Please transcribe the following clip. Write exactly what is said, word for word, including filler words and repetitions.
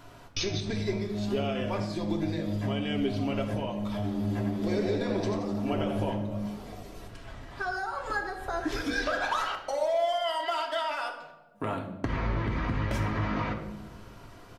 You speak English? Yeah, yeah. What is your good name? My name is Motherfucker. Well, your name is what? Motherfucker. Hello, motherfucker. Oh my God! Run.